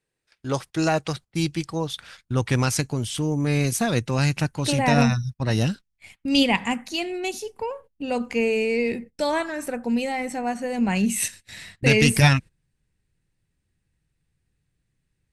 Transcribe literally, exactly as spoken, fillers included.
los platos típicos, lo que más se consume, ¿sabe? Todas estas cositas Claro. por allá. Mira, aquí en México lo que toda nuestra comida es a base de maíz. De Es picante.